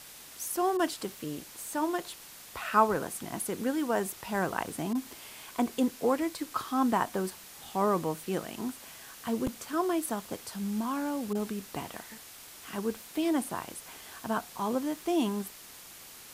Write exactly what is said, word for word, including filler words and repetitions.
so much defeat, so much powerlessness. It really was paralyzing. And in order to combat those horrible feelings, I would tell myself that tomorrow will be better. I would fantasize about all of the things